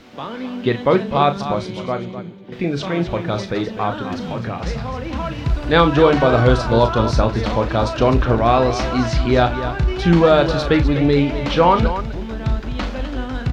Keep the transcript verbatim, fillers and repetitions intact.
Get both parts by subscribing to Hitting the Screen podcast feed after this podcast. Now I'm joined by the host of the Locked On Celtics podcast, John Karalis, is here to uh, to speak with me. John,